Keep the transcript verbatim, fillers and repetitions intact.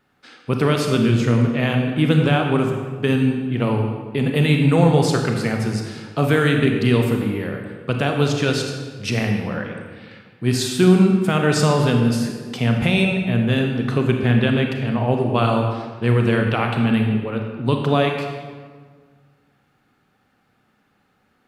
with the rest of the newsroom, and even that would have been, you know, in any normal circumstances, a very big deal for the year. But that was just January. We soon found ourselves in this campaign, and then the COVID pandemic, and all the while they were there documenting what it looked like